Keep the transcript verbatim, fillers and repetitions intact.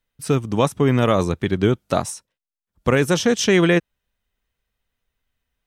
в два с половиной раза, передает ТАСС. Произошедшее является